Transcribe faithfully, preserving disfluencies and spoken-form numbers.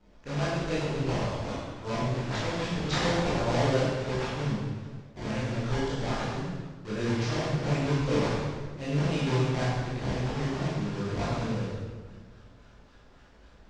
跟他这个有点我们先是抽条的沟通，我们能够传我的传统工作，能力有感，能力有感的。